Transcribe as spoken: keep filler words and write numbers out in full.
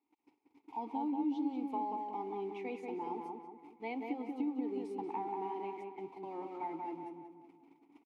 Although usually involved only in trace amounts, landfills do release some aromatics and chlorocarbons.